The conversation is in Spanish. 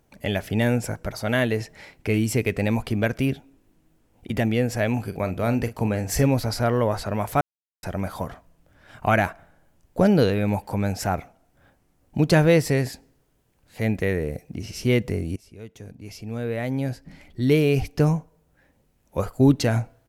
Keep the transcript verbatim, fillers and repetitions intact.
en las finanzas personales que dice que tenemos que invertir. Y también sabemos que cuanto antes comencemos a hacerlo va a ser más fácil, va a ser mejor. Ahora, ¿cuándo debemos comenzar? Muchas veces, gente de diecisiete, dieciocho, diecinueve años lee esto o escucha